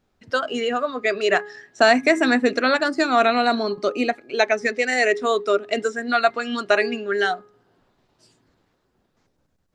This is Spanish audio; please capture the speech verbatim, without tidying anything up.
esto y dijo como que, mira, ¿sabes qué? Se me filtró la canción, ahora no la monto. Y la, la canción tiene derecho de autor, entonces no la pueden montar en ningún lado.